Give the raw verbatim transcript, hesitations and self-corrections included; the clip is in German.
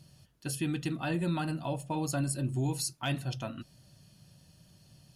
dass wir mit dem allgemeinen Aufbau seines Entwurfs einverstanden sind.